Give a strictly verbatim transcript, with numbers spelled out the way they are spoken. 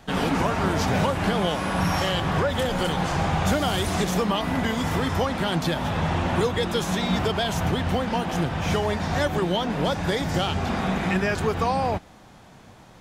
With partners Clark Kellogg and Greg Anthony. Tonight, it's the Mountain Dew three-point contest. We'll get to see the best three-point marksmen, showing everyone what they've got. And as with all